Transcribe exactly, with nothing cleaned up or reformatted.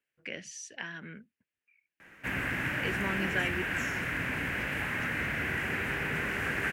focus, um, as long as I would